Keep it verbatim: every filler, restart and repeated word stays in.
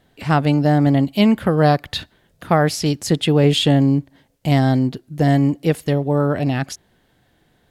having them in an incorrect car seat situation, and then if there were an accident,